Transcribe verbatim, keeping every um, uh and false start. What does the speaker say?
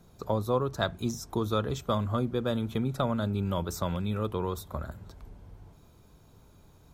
آزار و تبعیض گزارش به آنهایی ببریم که میتوانند این نابسامانی را درست کنند.